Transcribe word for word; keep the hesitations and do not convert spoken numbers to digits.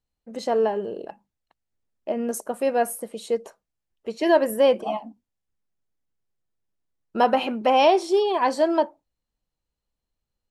مفيش الا ال- النسكافيه بس في الشتاء، في الشتاء بالذات يعني. ما بحبهاش عشان ما